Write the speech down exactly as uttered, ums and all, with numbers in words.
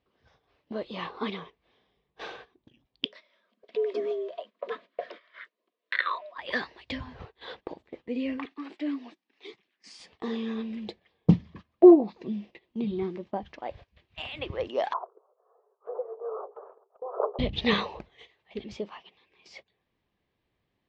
But yeah, I know. I'm doing a fun. Ow, I hurt my toe. Pop the video after. And oh, nearly landed first try. Anyway, yeah. Clips now. Wait, let me see if I can land this.